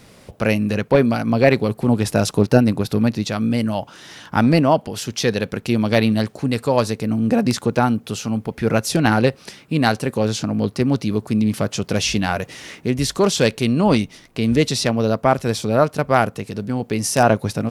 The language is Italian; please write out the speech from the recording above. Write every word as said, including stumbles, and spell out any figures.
prendere. Poi ma- magari qualcuno che sta ascoltando in questo momento dice a me no, a me no, può succedere perché io magari in alcune cose che non gradisco tanto sono un po' più razionale, in altre cose sono molto emotivo e quindi mi faccio trascinare. Il discorso è che noi che invece siamo dalla parte, adesso dall'altra parte, che dobbiamo pensare a questa